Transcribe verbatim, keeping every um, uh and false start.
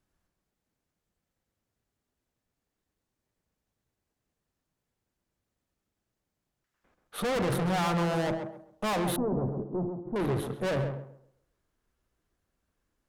そうですね、あの、あ、薄いです。薄いです。ええ。